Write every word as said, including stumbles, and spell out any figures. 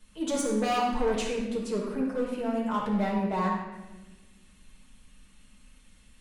You just love poetry, gets you a crinkly feeling up and down your back.